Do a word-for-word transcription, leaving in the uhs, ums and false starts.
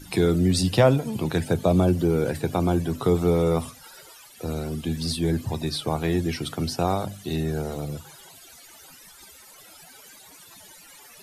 musicale, donc elle fait pas mal de, elle fait pas mal de covers, euh, de visuels pour des soirées, des choses comme ça, et euh,